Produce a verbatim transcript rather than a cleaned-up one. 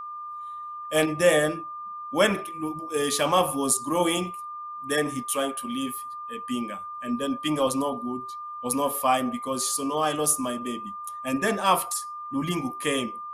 And then when uh, Shamavu was growing, then he tried to leave uh, Pinga. And then Pinga was not good, was not fine, because so no, I lost my baby. And then after Lulingu came,